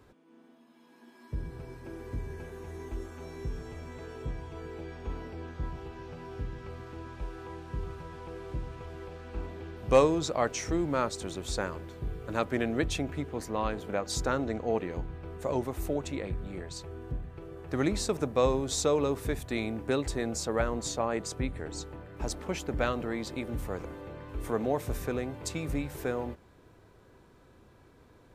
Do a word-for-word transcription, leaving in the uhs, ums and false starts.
Bose are true masters of sound and have been enriching people's lives with outstanding audio for over forty-eight years. The release of the Bose Solo fifteen built-in surround side speakers has pushed the boundaries even further for a more fulfilling T V, film,